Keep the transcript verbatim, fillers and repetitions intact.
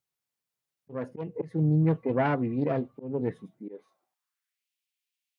Sebastián es un niño que va a vivir al pueblo de sus tíos.